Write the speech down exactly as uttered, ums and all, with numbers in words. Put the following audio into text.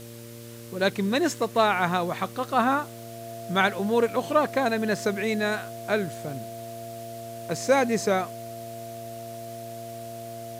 ولكن من استطاعها وحققها مع الأمور الأخرى كان من السبعين ألفا. السادسة